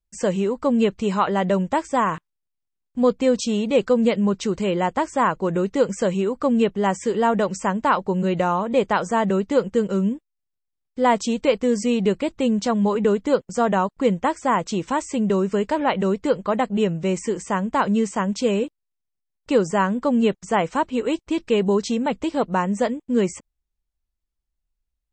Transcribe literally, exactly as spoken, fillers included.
Sở hữu công nghiệp thì họ là đồng tác giả. Một tiêu chí để công nhận một chủ thể là tác giả của đối tượng sở hữu công nghiệp là sự lao động sáng tạo của người đó để tạo ra đối tượng tương ứng. Là trí tuệ tư duy được kết tinh trong mỗi đối tượng, do đó, quyền tác giả chỉ phát sinh đối với các loại đối tượng có đặc điểm về sự sáng tạo như sáng chế, kiểu dáng công nghiệp, giải pháp hữu ích, thiết kế bố trí mạch tích hợp bán dẫn, người